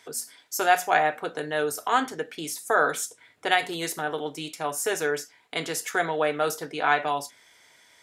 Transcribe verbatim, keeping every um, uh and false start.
So that's why I put the nose onto the piece first. Then I can use my little detail scissors and just trim away most of the eyeballs.